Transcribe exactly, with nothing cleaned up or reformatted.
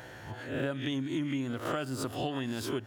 them being, being in the presence of holiness would